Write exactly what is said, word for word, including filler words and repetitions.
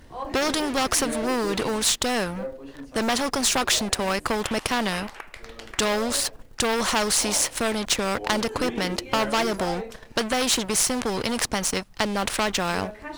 Building blocks of wood or stone, the metal construction toy called Meccano, dolls, doll houses, furniture and equipment are viable, but they should be simple, inexpensive and not fragile.